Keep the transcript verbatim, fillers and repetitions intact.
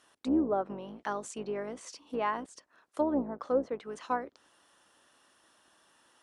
"Do you love me, Elsie dearest?" he asked, folding her closer to his heart.